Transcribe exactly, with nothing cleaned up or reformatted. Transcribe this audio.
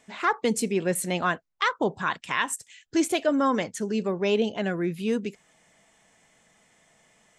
happen to be listening on Apple Podcast, please take a moment to leave a rating and a review because